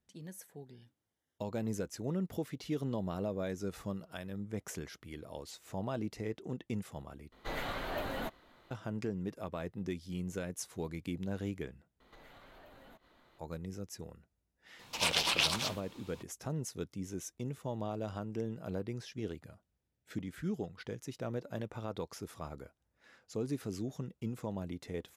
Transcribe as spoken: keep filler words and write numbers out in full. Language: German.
Ines Vogel. Organisationen profitieren normalerweise von einem Wechselspiel aus Formalität und Informalität. Handeln Mitarbeitende jenseits vorgegebener Regeln. Organisation. Bei der Zusammenarbeit über Distanz wird dieses informale Handeln allerdings schwieriger. Für die Führung stellt sich damit eine paradoxe Frage. Soll sie versuchen, Informalität